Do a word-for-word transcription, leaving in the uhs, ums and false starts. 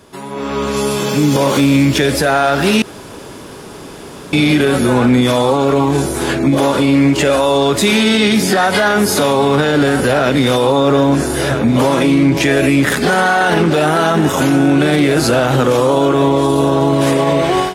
با این که تغییر دنیا رو، با این که آتیش زدن ساحل دریا رو، با این که ریختن به هم خونه زهرا رو.